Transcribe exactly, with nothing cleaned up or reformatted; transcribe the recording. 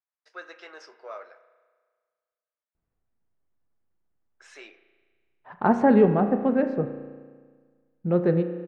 Después de que Nezuko habla. Sí. Ah, salió más después de eso. No tenía.